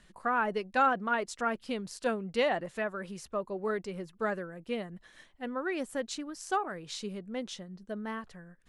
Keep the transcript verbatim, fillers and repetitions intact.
cry that God might strike him stone dead if ever he spoke a word to his brother again, and Maria said she was sorry she had mentioned the matter.